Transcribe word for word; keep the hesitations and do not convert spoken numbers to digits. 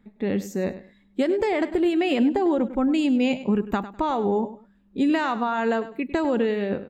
எந்த இடத்துலையுமே எந்த ஒரு பொண்ணையுமே ஒரு தப்பாவோ இல்லை அவளை கிட்ட ஒரு